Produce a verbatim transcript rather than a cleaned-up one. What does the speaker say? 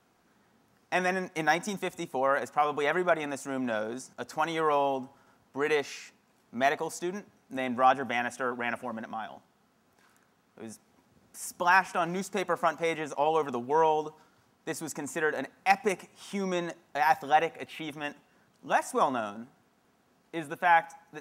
And then in, in nineteen fifty-four, as probably everybody in this room knows, a twenty-year-old British medical student named Roger Bannister ran a four-minute mile. It was splashed on newspaper front pages all over the world. This was considered an epic human athletic achievement. Less well known is the fact that